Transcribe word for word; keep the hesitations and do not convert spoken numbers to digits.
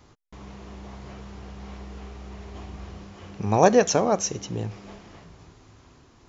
молодец овации тебе